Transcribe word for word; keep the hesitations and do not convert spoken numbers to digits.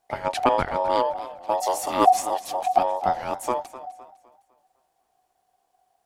Spannende Ideen, wenn Sie selbst nicht zum Spenden bereit sind.